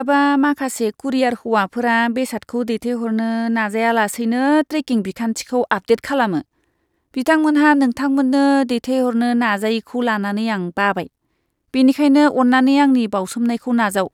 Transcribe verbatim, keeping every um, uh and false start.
माब्लाबा माखासे कुरियार हौवाफोरा बेसादखौ दैथायहरनो नाजायालासैनो ट्रेकिं बिखान्थिखौ आपडेट खालामो। बिथांमोनहा नोंथांमोननो दैथायहरनो नाजायैखौ लानानै आं बाबाय, बेनिखायनो अन्नानै आंनि बावसोमनायखौ नाजाव।